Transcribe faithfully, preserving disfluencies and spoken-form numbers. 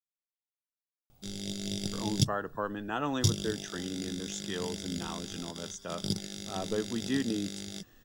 Our own fire department, not only with their training and their skills and knowledge and all that stuff, uh, but we do need